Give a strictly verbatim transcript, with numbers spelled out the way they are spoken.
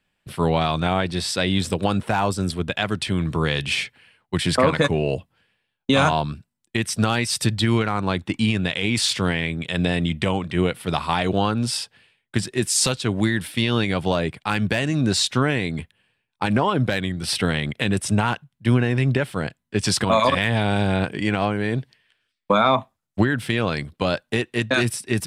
for a while. Now I just I use the one thousands with the Evertune bridge, which is kind of okay. cool. Yeah. Um, it's nice to do it on like the E and the A string, and then you don't do it for the high ones, because it's such a weird feeling of like, I'm bending the string. I know I'm bending the string, and it's not doing anything different. It's just going, oh. eh, you know what I mean? Wow. Weird feeling, but it, it yeah. it's it's